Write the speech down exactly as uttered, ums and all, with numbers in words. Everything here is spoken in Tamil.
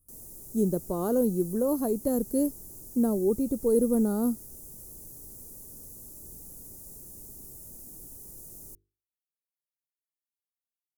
இந்த பாலம் இவ்வளோ ஹைட்டா இருக்கு, நான் ஓட்டிட்டு போயிருவேனா?